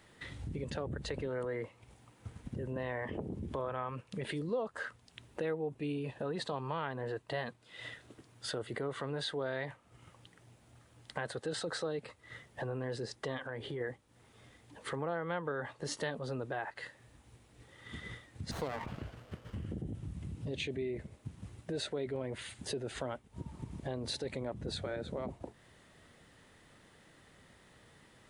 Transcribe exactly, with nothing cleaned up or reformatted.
You can tell particularly in there. But um, if you look, there will be, at least on mine, there's a dent. So if you go from this way, that's what this looks like, and then there's this dent right here. And from what I remember, this dent was in the back. So it should be this way going f to the front and sticking up this way as well.